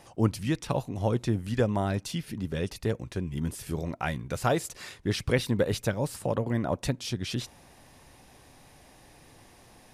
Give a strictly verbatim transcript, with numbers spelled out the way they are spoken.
Und wir tauchen heute wieder mal tief in die Welt der Unternehmensführung ein. Das heißt, wir sprechen über echte Herausforderungen, authentische Geschichten